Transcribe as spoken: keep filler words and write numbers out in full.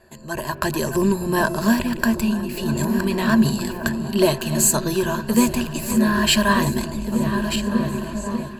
المرأة قد يظنهما غارقتين في نوم عميق، لكن الصغيرة ذات الاثنى عشر عاما